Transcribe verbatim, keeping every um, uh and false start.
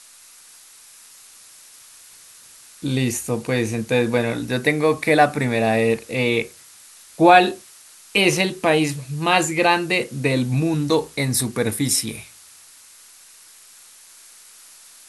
Listo, pues entonces, bueno, yo tengo que la primera, a ver, eh, ¿cuál es el país más grande del mundo en superficie?